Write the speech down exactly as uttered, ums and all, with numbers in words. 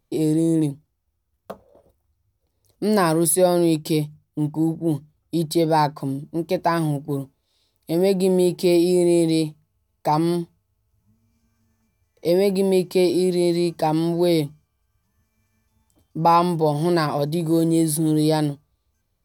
eri nri. M na-arụsi ọrụ ike nke ukwuu ichebe akụ m, nkịta ahụ kwuru. Enweghị m ike iri nri ka m enweghị m ike iri nri ka m wee gbaa mbọ hụ na ọ dịghị onye zuru ya nụ.